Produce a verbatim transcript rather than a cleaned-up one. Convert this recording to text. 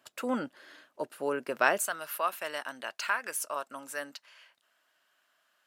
tun, obwohl gewaltsame Vorfälle an der Tagesordnung sind.